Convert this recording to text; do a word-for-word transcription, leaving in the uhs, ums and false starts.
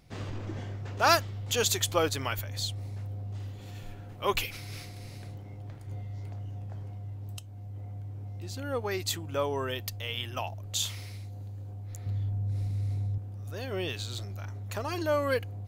That just explodes in my face. Okay. Is there a way to lower it a lot? There is, isn't there? Can I lower it